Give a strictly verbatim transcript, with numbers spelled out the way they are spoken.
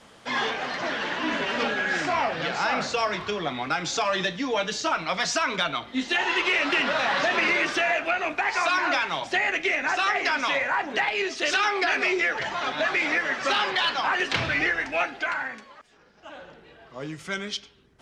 Sorry, I'm, yeah, sorry. I'm sorry too, Lamont. I'm sorry that you are the son of a Sangano. You said it again, didn't you? Yes. Let me hear you say it. Well, no, back on. Sangano. Say it again. I Sangano. dare you say it. I dare you say it. Sangano. Let me hear it. Let me hear it. Sangano. I just want to hear it one time. Are you finished?